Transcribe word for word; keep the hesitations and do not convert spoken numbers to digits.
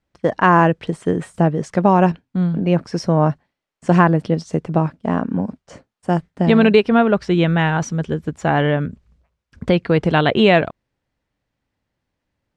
vi är precis där vi ska vara. Mm. Det är också så, så härligt att luta sig tillbaka mot. Så att, ja, men och det kan man väl också ge med som ett litet så här takeaway till alla er.